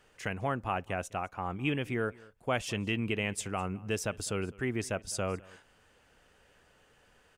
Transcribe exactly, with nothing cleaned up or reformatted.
trent horn podcast dot com. Even if your question didn't get answered on this episode or the previous episode,